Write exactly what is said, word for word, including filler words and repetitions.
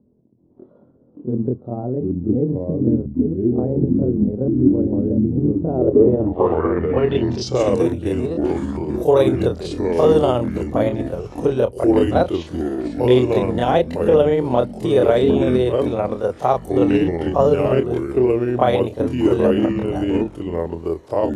இன்று காலை நேரிசை நேரத்தில் பயணிகள் நிரம்பி வழிந்த மின்சார பேருந்தில் குறைந்தது பதினான்கு பயணிகள் கொல்லப்பட்டனர். நேற்று ஞாயிற்றுக்கிழமை மத்திய ரயில் நிலையத்தில் நடந்த தாக்குதலில் பதினான்கு பயணிகள் கொல்லப்பட்டனர்.